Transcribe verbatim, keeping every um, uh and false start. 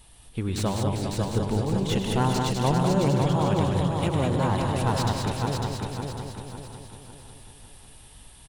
He resolved that the boy should fast longer and harder than ever a lad had fasted before.